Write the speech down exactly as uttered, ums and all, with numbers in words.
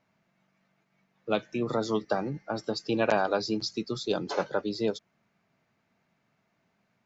L'actiu resultant es destinarà a les institucions de previsió social.